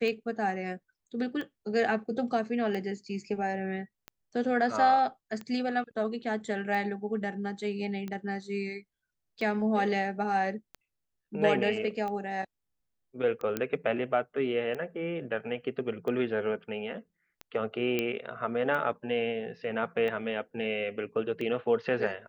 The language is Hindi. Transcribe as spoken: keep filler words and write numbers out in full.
फेक बता रहे हैं। तो बिल्कुल, अगर आपको तो काफी नॉलेज है इस चीज के बारे में, तो थोड़ा सा हाँ असली वाला बताओ कि क्या चल रहा है, लोगों को डरना चाहिए नहीं डरना चाहिए, क्या माहौल है बाहर, नहीं बॉर्डर्स नहीं, पे क्या हो रहा है। बिल्कुल देखिए, पहली बात तो ये है ना कि डरने की तो बिल्कुल भी जरूरत नहीं है, क्योंकि हमें ना अपने सेना पे, हमें अपने बिल्कुल जो तीनों फोर्सेस हैं